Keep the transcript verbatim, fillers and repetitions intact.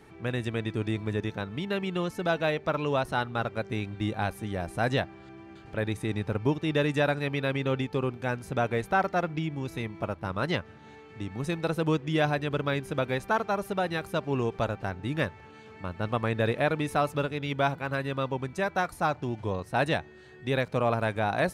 Manajemen dituding menjadikan Minamino sebagai perluasan marketing di Asia saja. Prediksi ini terbukti dari jarangnya Minamino diturunkan sebagai starter di musim pertamanya. Di musim tersebut dia hanya bermain sebagai starter sebanyak sepuluh pertandingan. Mantan pemain dari R B Salzburg ini bahkan hanya mampu mencetak satu gol saja. Direktur olahraga A S